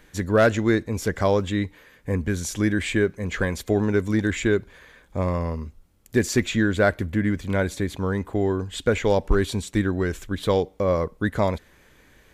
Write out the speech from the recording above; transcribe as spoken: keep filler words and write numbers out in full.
He's a graduate in psychology and business leadership and transformative leadership. Um, did six years active duty with the United States Marine Corps, Special Operations Theater with Result, uh, Recon.